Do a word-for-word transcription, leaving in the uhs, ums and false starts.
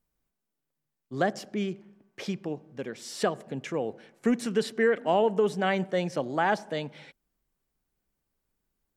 Let's be people that are self-controlled. Fruits of the Spirit, all of those nine things. The last thing